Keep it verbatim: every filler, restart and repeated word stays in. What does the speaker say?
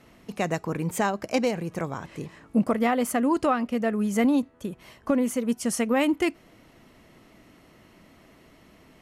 Da Corrinzauc e ben ritrovati. Un cordiale saluto anche da Luisa Nitti con il servizio seguente.